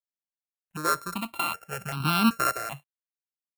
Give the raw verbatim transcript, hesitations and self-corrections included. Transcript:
Listen to the text with my hand further.